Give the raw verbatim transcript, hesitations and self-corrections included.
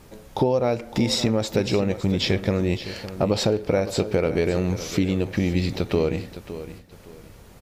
ancora altissima stagione, quindi cercano di abbassare il prezzo per avere un filino più di visitatori.